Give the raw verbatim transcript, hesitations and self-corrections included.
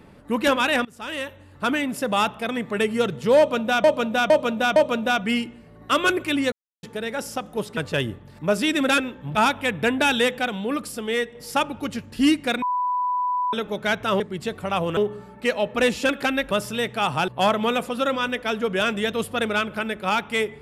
क्योंकि हमारे हमसाए हैं, हमें इनसे बात करनी पड़ेगी। और जो बंदा वो बंदा वो बंदा वो बंदा भी अमन के लिए कोशिश करेगा, सबको उसका चाहिए। मजीद इमरान कहा कि डंडा लेकर मुल्क समेत सब कुछ ठीक करने वाले को कहता हूं पीछे खड़ा होना कि ऑपरेशन करने मसले का हल। और मौलाना फजल रहमान ने कल जो बयान दिया तो उस पर इमरान खान ने कहा कि